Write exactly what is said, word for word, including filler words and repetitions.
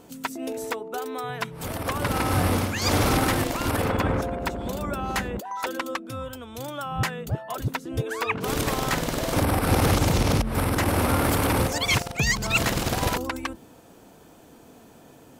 Sing so bad, man. Shawty look good in the moonlight. All these pussy niggas so bad, man. Who you